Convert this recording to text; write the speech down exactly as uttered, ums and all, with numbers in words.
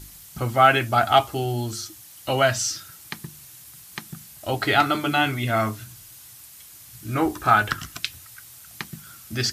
provided by Apple's O S. Okay, at number nine we have Notepad. This